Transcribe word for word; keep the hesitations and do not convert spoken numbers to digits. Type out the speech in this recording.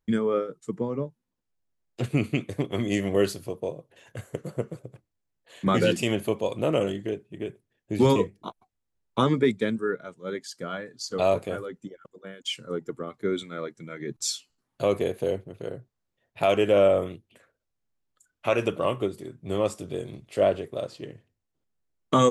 You know uh, football at all? I'm even worse at football. My Who's your bad. team in football? No, no, no, you're good. You're good. Who's your Well, team? I- I'm a big Denver Athletics guy, Ah, so I okay. like the Avalanche, I like the Broncos, and I like the Nuggets. Okay, fair, fair, fair. How did um how did the Broncos do? They must have been tragic last year.